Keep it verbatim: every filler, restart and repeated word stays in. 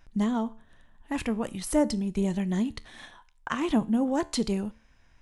Now, after what you said to me the other night, I don't know what to do.